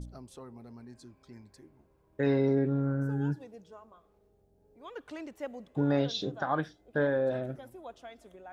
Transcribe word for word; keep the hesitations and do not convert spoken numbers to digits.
I'm sorry, madam. I need to clean the table. Um, so what's with the drama? You want to clean the table? ماشي. انت عارف